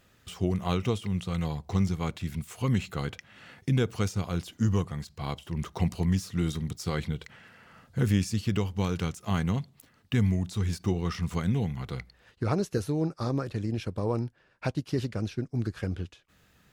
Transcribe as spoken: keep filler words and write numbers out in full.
des hohen Alters und seiner konservativen Frömmigkeit in der Presse als Übergangspapst und Kompromisslösung bezeichnet, erwies sich jedoch bald als einer, der Mut zur historischen Veränderung hatte. Johannes, der Sohn armer italienischer Bauern, hat die Kirche ganz schön umgekrempelt.